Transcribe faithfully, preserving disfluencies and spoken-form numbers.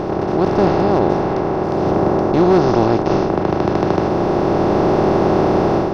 What the hell? It was like